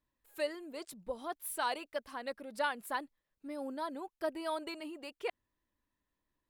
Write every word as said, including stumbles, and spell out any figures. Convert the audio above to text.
Film ਵਿੱਚ ਬਹੁਤ ਸਾਰੇ ਕਥਾਨਕ ਰੁਝਾਨ ਸਨ! ਮੈਂ ਉਨ੍ਹਾਂ ਨੂੰ ਕਦੇ ਆਉਂਦੇ ਨਹੀਂ ਦੇਖਿਆ।